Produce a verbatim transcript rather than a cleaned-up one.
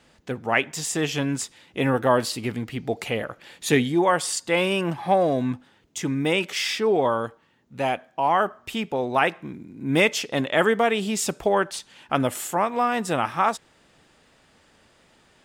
the right decisions in regards to giving people care. So you are staying home to make sure that our people, like Mitch and everybody he supports on the front lines in a hospital,